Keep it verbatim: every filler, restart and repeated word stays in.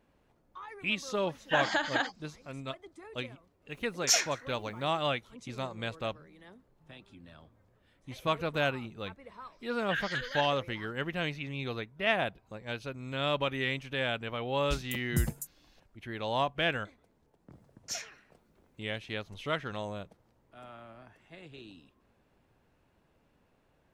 He's so fucked. Like this, uh, like the kid's like fucked up. Like not like he's not messed up. Thank you, Nell. He's fucked up that he like he doesn't have a fucking father figure. Every time he sees me, he goes like, "Dad." Like I said, "No, buddy, I ain't your dad. If I was, you'd be treated a lot better." Yeah, she has some structure and all that. Uh, hey.